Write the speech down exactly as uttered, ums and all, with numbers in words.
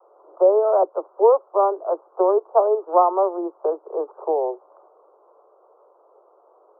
They are at the forefront of storytelling drama research in schools.